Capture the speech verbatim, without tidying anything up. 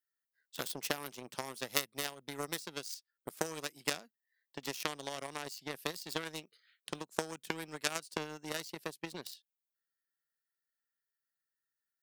So some challenging times ahead. Now, it'd be remiss of us, before we let you go, to just shine a light on A C F S. Is there anything to look forward to in regards to the A C F S business?